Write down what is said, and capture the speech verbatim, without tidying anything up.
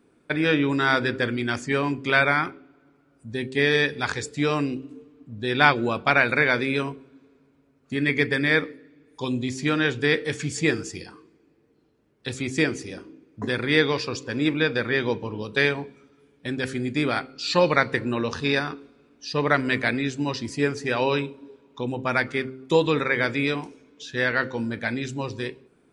Y una determinación clara de que la gestión del agua para el regadío tiene que tener condiciones de eficiencia, eficiencia de riego sostenible, de riego por goteo. En definitiva, sobra tecnología, sobran mecanismos y ciencia hoy como para que todo el regadío se haga con mecanismos de